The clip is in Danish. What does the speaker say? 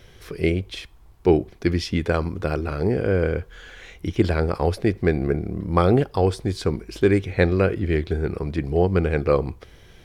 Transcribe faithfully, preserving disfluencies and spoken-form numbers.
for age bog. Det vil sige, der er, der er lange, øh, ikke lange afsnit, men, men mange afsnit, som slet ikke handler i virkeligheden om din mor, men handler om